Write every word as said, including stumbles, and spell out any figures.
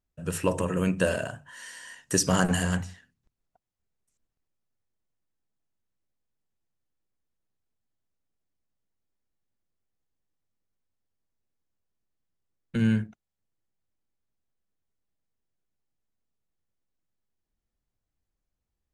بفلاتر لو انت تسمع عنها يعني. امم.